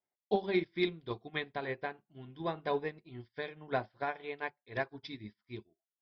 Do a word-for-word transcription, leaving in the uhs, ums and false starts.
Hogei film dokumentaletan munduan dauden infernu lazgarrienak erakutsi dizkigu.